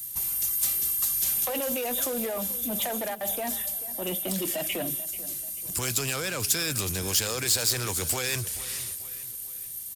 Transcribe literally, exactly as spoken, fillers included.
Buenos días, Julio. Muchas gracias por esta invitación. Pues, doña Vera, ustedes los negociadores hacen lo que pueden